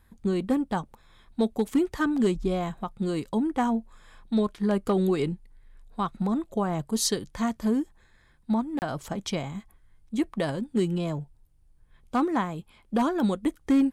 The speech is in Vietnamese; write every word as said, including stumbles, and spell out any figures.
người đơn độc, một cuộc viếng thăm người già hoặc người ốm đau, một lời cầu nguyện, hoặc món quà của sự tha thứ, món nợ phải trả, giúp đỡ người nghèo. Tóm lại, đó là một đức tin